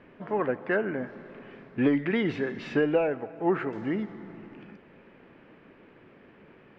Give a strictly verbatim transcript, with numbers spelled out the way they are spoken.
pour laquelle l'Église célèbre aujourd'hui